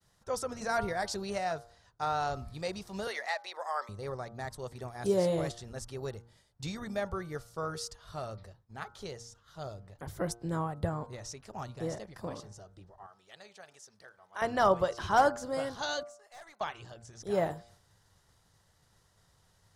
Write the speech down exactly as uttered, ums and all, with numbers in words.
Throw some of these out here. Actually, we have, um, you may be familiar, at Bieber Army. They were like, Maxwell, if you don't ask yeah, this yeah. question, let's get with it. Do you remember your first hug? Not kiss, hug. My first, no, I don't. Yeah, see, come on. You got to yeah, step your questions on. up, Bieber Army. I know you're trying to get some dirt on my I know, but hugs, man. But hugs, everybody hugs this guy. Yeah.